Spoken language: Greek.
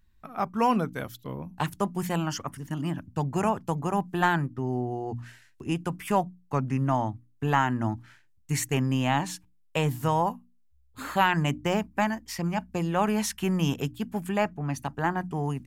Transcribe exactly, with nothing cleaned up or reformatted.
απλώνεται αυτό. Αυτό που ήθελα να σου πω, το γκρο πλάν του ή το πιο κοντινό πλάνο της ταινίας, εδώ χάνεται σε μια πελώρια σκηνή. Εκεί που βλέπουμε στα πλάνα του